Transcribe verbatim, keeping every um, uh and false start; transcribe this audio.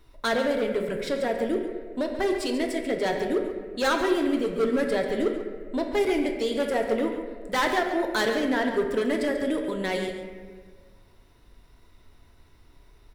అరవై రెండు వృక్ష జాతులు, ముప్పై చిన్న చెట్ల జాతులు, యాభై ఎనిమిది గుల్మ జాతులు, ముప్పై రెండు తీగ జాతులు, దాదాపు అరవై నాలుగు తృణ జాతులు ఉన్నాయి.